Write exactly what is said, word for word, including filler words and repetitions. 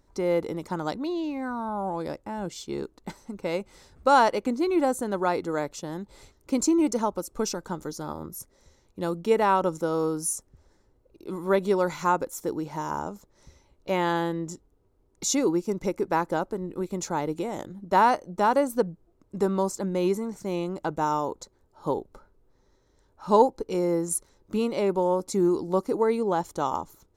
did, and it kind of like meow. You're like, oh shoot. Okay. But it continued us in the right direction, continued to help us push our comfort zones, you know, get out of those regular habits that we have, and shoot, we can pick it back up and we can try it again. That, that is the, the most amazing thing about hope. Hope is being able to look at where you left off,